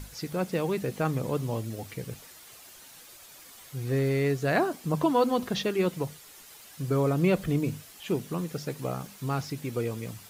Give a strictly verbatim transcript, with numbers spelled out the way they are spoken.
הסיטואציה ההורית הייתה מאוד מאוד מורכבת. וזה היה מקום מאוד מאוד קשה להיות בו, בעולמי הפנימי. שוב, לא מתעסק במה עשיתי ביום יום.